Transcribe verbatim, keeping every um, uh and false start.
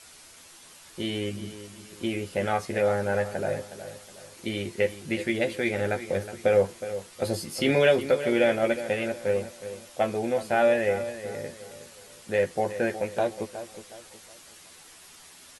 Y, y dije, no, sí le va a ganar a Calavera. Y eh, dicho y hecho y gané la apuesta. Pero, o sea, sí, sí me hubiera gustado que hubiera ganado la experiencia, pero cuando uno sabe de, de, de deporte de contacto,